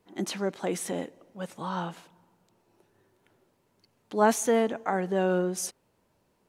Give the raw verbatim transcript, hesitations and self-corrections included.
and to replace it with love. Blessed are those